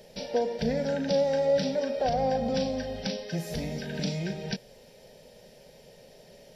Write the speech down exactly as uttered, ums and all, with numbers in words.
तो फिर मैं लुटा दूं किसी की